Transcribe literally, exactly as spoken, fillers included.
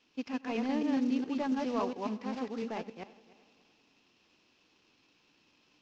नि थाखायनो नोंनि उदां जिउआव हेंथा सफैबाय।